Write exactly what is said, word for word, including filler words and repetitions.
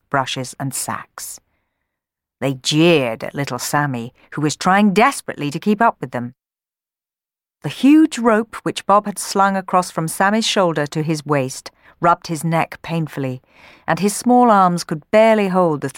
brushes and sacks. They jeered at little Sammy, who was trying desperately to keep up with them. The huge rope which Bob had slung across from Sammy's shoulder to his waist rubbed his neck painfully, and his small arms could barely hold the